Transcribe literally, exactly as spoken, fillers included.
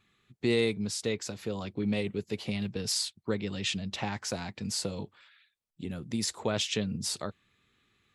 big mistakes I feel like we made with the Cannabis Regulation and Tax Act. And so, you know, these questions are